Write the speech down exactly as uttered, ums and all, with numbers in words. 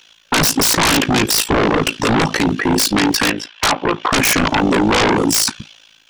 As the slide moves forward, the locking piece maintains outward pressure on the rollers.